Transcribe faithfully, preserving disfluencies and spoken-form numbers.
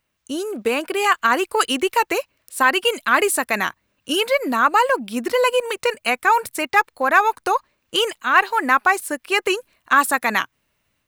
ᱤᱧ ᱵᱮᱝᱠ ᱨᱮᱭᱟᱜ ᱟᱹᱨᱤ ᱠᱚ ᱤᱫᱤ ᱠᱟᱛᱮ ᱥᱟᱹᱨᱤᱜᱮᱧ ᱟᱹᱲᱤᱥ ᱟᱠᱟᱱᱟ ᱾ ᱤᱧᱨᱮᱱ ᱱᱟᱵᱟᱞᱚᱠ ᱜᱤᱫᱽᱨᱟᱹ ᱞᱟᱹᱜᱤᱫ ᱢᱤᱫᱴᱟᱝ ᱮᱠᱟᱣᱩᱱᱴ ᱥᱮᱴᱼᱟᱯ ᱠᱚᱨᱟᱣ ᱚᱠᱛᱚ ᱤᱧ ᱟᱨᱦᱚᱸ ᱱᱟᱯᱟᱭ ᱥᱟᱹᱠᱭᱟᱹᱛ ᱤᱧ ᱟᱸᱥ ᱟᱠᱟᱱᱟ ᱾